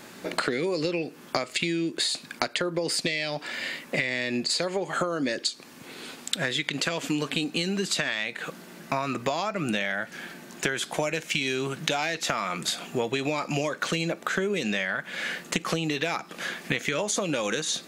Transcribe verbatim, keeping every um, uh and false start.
crew, a little, a few, a turbo snail, and several hermits. As you can tell from looking in the tank, on the bottom there, there's quite a few diatoms. Well, we want more cleanup crew in there to clean it up. And if you also notice,